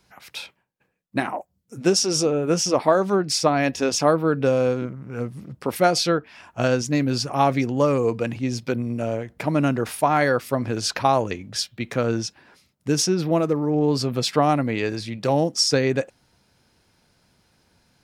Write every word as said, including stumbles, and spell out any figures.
Now, this is a this is a Harvard scientist, Harvard uh, uh, professor. Uh, his name is Avi Loeb, and he's been uh, coming under fire from his colleagues because this is one of the rules of astronomy: is you don't say that